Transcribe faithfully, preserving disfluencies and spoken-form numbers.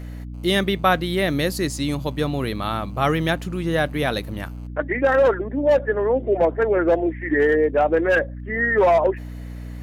A N P ပါတီရဲ့မဲဆွေစည်းရုံးဟောပြောမှုတွေမှာဘာတွေများထူးထူးခြားခြားတွေ့ရလဲခင်ဗျအဓိကတော့လူထုကကျွန်တော်တို့ပုံမှာစိတ်ဝင်စားမှုရှိတယ်ဒါပေမဲ့ကြီးရွာ